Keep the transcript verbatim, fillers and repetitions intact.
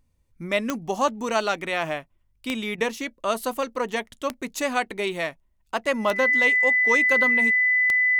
ਮੈਨੂੰ ਬਹੁਤ ਬੁਰਾ ਲੱਗ ਰਿਹਾ ਹੈ ਕਿ ਲੀਡਰਸ਼ਿਪ ਅਸਫ਼ਲ ਪ੍ਰੋਜੈਕਟ ਤੋਂ ਪਿੱਛੇ ਹਟ ਗਈ ਹੈ ਅਤੇ ਮਦਦ ਲਈ ਉਹ ਕੋਈ ਕਦਮ ਨਹੀਂ